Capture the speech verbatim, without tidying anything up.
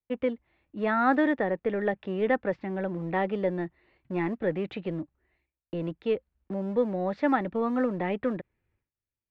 വീട്ടിൽ യാതൊരു തരത്തിലുള്ള കീടപ്രശ്നങ്ങളും ഉണ്ടാകില്ലെന്ന് ഞാൻ പ്രതീക്ഷിക്കുന്നു. എനിക്ക് മുമ്പ് മോശം അനുഭവങ്ങൾ ഉണ്ടായിട്ടുണ്ട്.